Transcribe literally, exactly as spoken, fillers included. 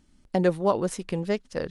And of what was he convicted?